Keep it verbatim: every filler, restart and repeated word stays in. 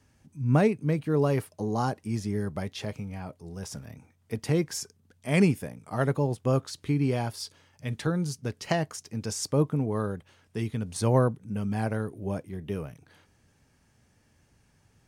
might make your life a lot easier by checking out listening. It takes anything, articles, books, P D Fs, and turns the text into spoken word that you can absorb no matter what you're doing.